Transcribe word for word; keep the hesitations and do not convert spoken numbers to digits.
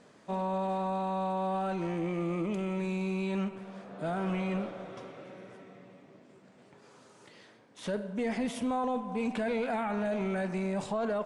الضالين آمين. سبح اسم ربك الأعلى الذي خلق